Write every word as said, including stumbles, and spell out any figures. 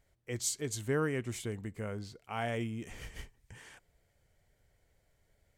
it's it's very interesting because I